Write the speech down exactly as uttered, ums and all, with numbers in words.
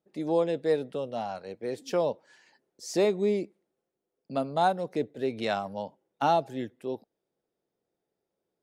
ti vuole perdonare, perciò segui man mano che preghiamo, apri il tuo